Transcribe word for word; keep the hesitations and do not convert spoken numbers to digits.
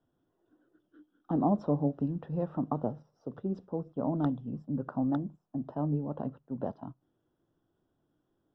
I'm also hoping to hear from others, so please post your own ideas in the comments and tell me what I could do better.